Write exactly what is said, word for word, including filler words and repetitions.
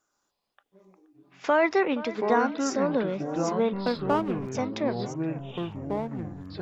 Further into the dance, soloists will perform in the center of the stage.